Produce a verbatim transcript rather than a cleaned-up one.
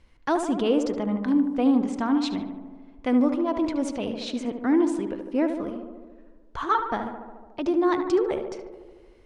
Elsie gazed at them in unfeigned astonishment. Then looking up into his face, she said earnestly but fearfully, "Papa, I did not do it."